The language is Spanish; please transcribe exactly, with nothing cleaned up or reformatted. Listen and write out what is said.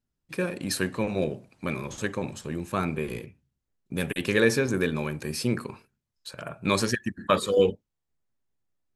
y soy como, bueno, no soy como, soy un fan de, de Enrique Iglesias desde el noventa y cinco. O sea, no sé si a ti te pasó.